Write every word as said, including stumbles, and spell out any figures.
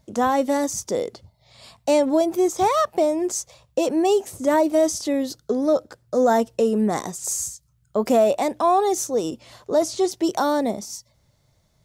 divested. And when this happens, it makes divestors look like a mess. Okay? And honestly, let's just be honest.